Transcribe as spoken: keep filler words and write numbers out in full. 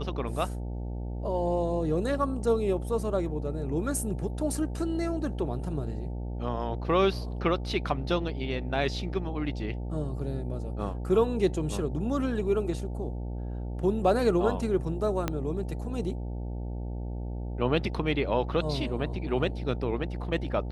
없어서 그런가? 어 연애 감정이 없어서라기보다는 로맨스는 보통 슬픈 내용들이 또 많단 말이지. 어 그럴 수- 어. 그렇지. 감정은 이 옛날 심금을 울리지. 어 그래 맞아. 어 그런 게 좀 싫어. 어 눈물 흘리고 이런 게 싫고. 본 만약에 어 로맨틱을 본다고 하면 로맨틱 코미디? 로맨틱 코미디. 어 그렇지. 로맨틱 어 로맨틱은 또 로맨틱 코미디가